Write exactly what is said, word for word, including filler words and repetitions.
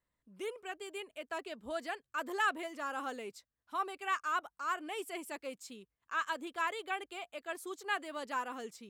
दिन प्रतिदिन एतय के भोजन अधलाह भेल जा रहल अछि। हम एकरा आब आर नहि सहि सकैत छी आ अधिकारीगणकेँ एकर सूचना देबय जा रहल छी।